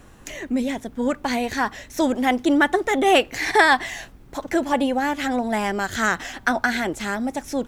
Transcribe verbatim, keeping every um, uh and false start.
ไม่อยากจะพูดไปค่ะสูตรนั้นกินมาตั้งแต่เด็กค่ะคือพอดีว่าทางโรงแรมอะค่ะเอาอาหารช้างมาจากสูตร